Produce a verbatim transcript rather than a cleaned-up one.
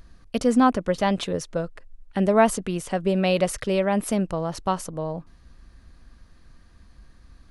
It is not a pretentious book, and the recipes have been made as clear and simple as possible.